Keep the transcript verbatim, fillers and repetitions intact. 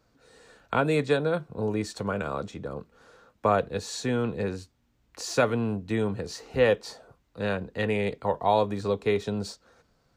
On the agenda, at least to my knowledge, you don't. But as soon as Seven Doom has hit, and any or all of these locations,